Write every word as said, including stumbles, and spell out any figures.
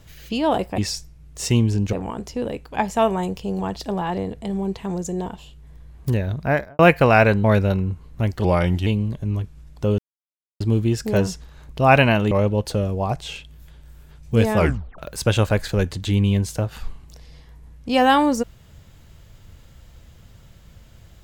feel like I seems enjoyable. I want to. Like, I saw The Lion King, watched Aladdin, and one time was enough. Yeah, I, I like Aladdin more than like The Lion King and like those movies, because yeah. Aladdin at least enjoyable to watch with yeah. like uh, special effects for like the genie and stuff. Yeah, that was